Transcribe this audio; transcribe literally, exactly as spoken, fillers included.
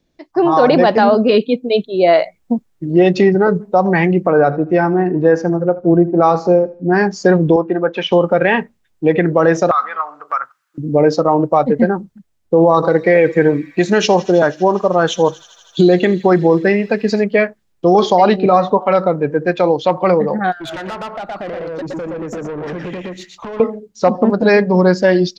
तुम हाँ थोड़ी लेकिन बताओगे किसने किया है। ये चीज ना तब महंगी पड़ जाती थी हमें, जैसे मतलब पूरी क्लास में सिर्फ दो तीन बच्चे शोर कर रहे हैं, लेकिन बड़े सर आगे राउंड पर, बड़े सर राउंड पे आते थे ना, तो वो आकर के फिर किसने शोर किया है, कौन कर रहा है शोर, लेकिन कोई बोलता ही नहीं था किसने किया है। तो वो सारी सही क्लास को खड़ा कर देते थे, चलो सब खड़े हो है। जाओ, हाँ, स्टैंड अप, सब खड़े हो इस जाओ। तरीके से बोलते थे। और सब तो मतलब एक दोहरे से इस